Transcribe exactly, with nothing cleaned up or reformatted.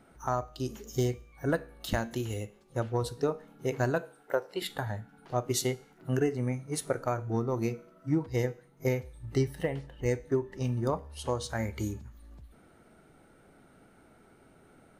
आपकी एक अलग ख्याति है या बोल सकते हो एक अलग प्रतिष्ठा है। तो आप इसे अंग्रेजी में इस प्रकार बोलोगे, you have a different repute in your society.